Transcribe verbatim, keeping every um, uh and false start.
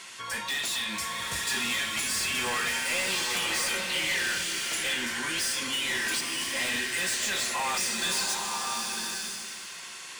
addition to the M P C or to any piece of gear in recent years, and it's just awesome. This is